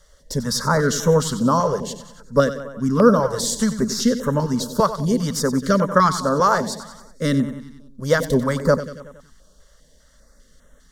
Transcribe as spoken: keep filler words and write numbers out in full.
to this higher source of knowledge. But we learn all this stupid shit from all these fucking idiots that we come across in our lives. And we have to wake up